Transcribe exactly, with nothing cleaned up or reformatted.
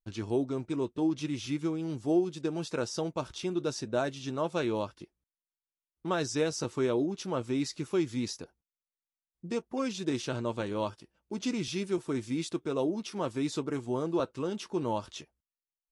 Hogan pilotou o dirigível em um voo de demonstração partindo da cidade de Nova York. Mas essa foi a última vez que foi vista. Depois de deixar Nova York, o dirigível foi visto pela última vez sobrevoando o Atlântico Norte.